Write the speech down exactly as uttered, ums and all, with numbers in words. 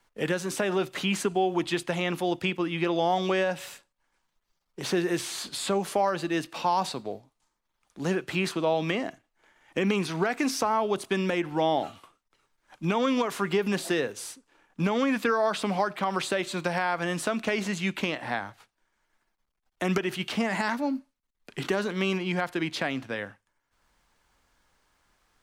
It doesn't say live peaceable with just a handful of people that you get along with. It says, as so far as it is possible, live at peace with all men. It means reconcile what's been made wrong, knowing what forgiveness is, knowing that there are some hard conversations to have, and in some cases you can't have. And but if you can't have them, it doesn't mean that you have to be chained there.